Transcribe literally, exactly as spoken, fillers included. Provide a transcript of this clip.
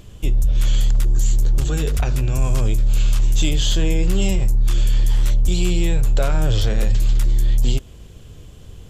в одной тишине и даже